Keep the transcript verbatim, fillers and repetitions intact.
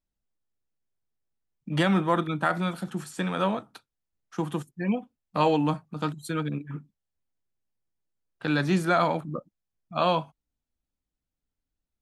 جامد برضه. انت عارف ان انا دخلته في السينما دوت شفته في السينما. اه والله دخلته في السينما، كان جامد. كان لذيذ. لا هو اه